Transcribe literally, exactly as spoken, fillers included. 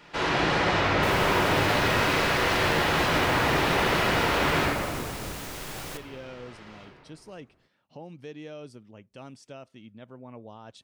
Videos and like just like home videos of like dumb stuff that you'd never want to watch.